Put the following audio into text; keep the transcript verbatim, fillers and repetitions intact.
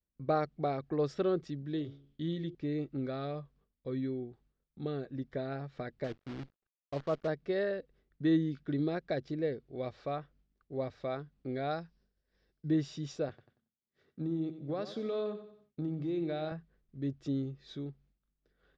Bakba klɔsɔ́rɔ́ tiblé í like ŋgá oyo má lika fakaki ɔfatakɛ́ beyi klima kachilɛ wafá wafá ŋgá besisa ni gwású lɔ́ niŋgé ŋgá betí sú.